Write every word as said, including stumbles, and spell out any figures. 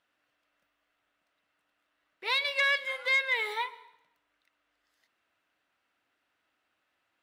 Beni gördün değil mi?